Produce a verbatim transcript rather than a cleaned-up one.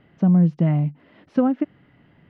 summer's day. So I feel